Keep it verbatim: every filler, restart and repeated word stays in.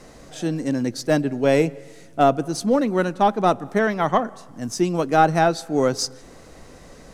in an extended way. Uh, but this morning we're going to talk about preparing our heart and seeing what God has for us